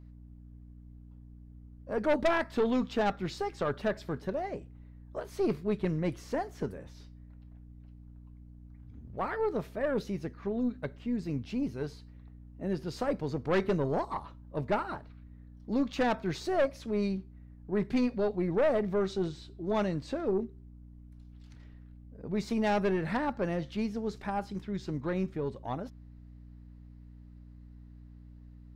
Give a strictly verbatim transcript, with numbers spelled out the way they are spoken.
Uh, go back to Luke chapter six, our text for today. Let's see if we can make sense of this. Why were the Pharisees accusing Jesus and his disciples of breaking the law of God? Luke chapter six, we repeat what we read, verses one and two. We see now that it happened as Jesus was passing through some grain fields on a